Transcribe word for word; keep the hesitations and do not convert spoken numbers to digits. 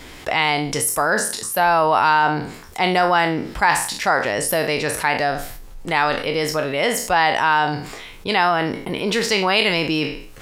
and dispersed. So, um, and no one pressed charges. So they just kind of, now it, it is what it is. But, um, you know, an, an interesting way to maybe